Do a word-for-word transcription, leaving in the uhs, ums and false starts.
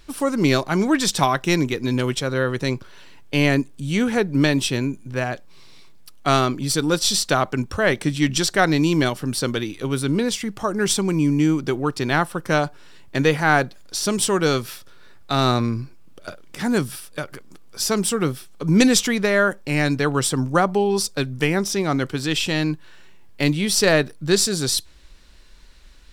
before the meal, I mean, we're just talking and getting to know each other, everything. And you had mentioned that um, you said, let's just stop and pray, because you just got an email from somebody. It was a ministry partner, someone you knew that worked in Africa, and they had some sort of um, uh, kind of uh, some sort of ministry there, and there were some rebels advancing on their position. And you said, this is a